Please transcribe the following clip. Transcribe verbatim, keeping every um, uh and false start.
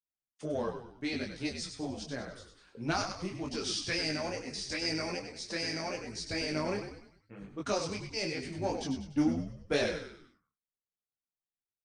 for being against food stamps. Not people just staying on it and staying on it and staying on it and staying on it. Because we can, if you want to, do better.